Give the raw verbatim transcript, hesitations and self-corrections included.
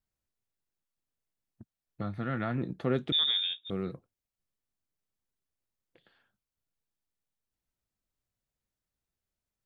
まあ、それはラン、トレッド取るの。